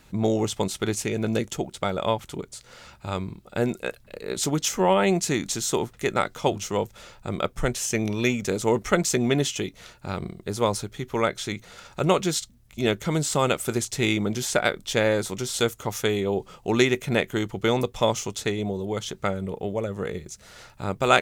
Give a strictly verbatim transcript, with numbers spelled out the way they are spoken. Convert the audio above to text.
more responsibility, and then they've talked about it afterwards. Um, and uh, so we're trying to, to sort of get that culture of um, apprenticing leaders or apprenticing ministry um, as well. So people actually are not just, you know, come and sign up for this team and just set out chairs or just serve coffee or, or lead a connect group or be on the pastoral team or the worship band or, or whatever it is. Uh, but